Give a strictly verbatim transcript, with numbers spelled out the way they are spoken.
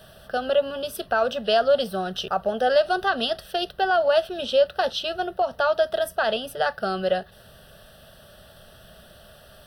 Câmara Municipal de Belo Horizonte aponta levantamento feito pela U F M G Educativa no portal da Transparência da Câmara.